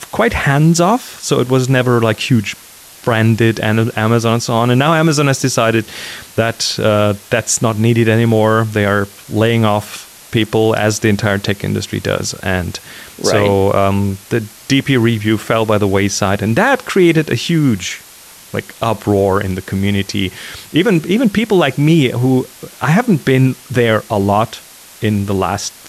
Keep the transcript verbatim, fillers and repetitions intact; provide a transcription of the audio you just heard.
quite hands-off. So it was never like huge branded and Amazon and so on. And now Amazon has decided that uh, that's not needed anymore. They are laying off people as the entire tech industry does. And right. so um, the D P review fell by the wayside, and that created a huge like uproar in the community. Even even people like me, who I haven't been there a lot in the last